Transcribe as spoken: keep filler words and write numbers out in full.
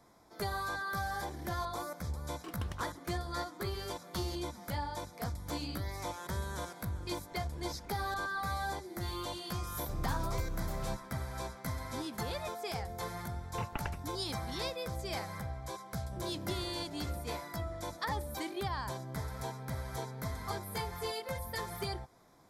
Коралл от головы и до копыт, без пятнышками стал. Не верите? Не верите? Не верите? А зря! Он с интересом в